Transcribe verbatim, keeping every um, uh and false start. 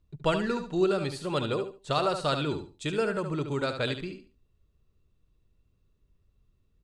పండ్లు, పూల మిశ్రమంలో చాలాసార్లు చిల్లర డబ్బులు కూడా కలిపి